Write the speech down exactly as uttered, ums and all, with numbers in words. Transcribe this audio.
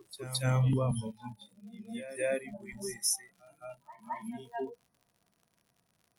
cyangwa mu mugi, n'ibyari buri wese aha niho